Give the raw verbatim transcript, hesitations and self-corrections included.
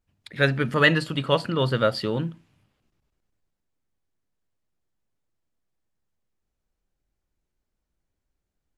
Ich weiß nicht, verwendest du die kostenlose Version?